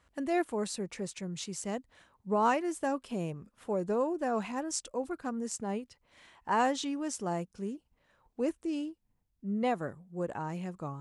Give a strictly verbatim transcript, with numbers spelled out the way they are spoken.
And therefore, Sir Tristram, she said, ride as thou came, for though thou hadst overcome this knight, as ye was likely, with thee never would I have gone.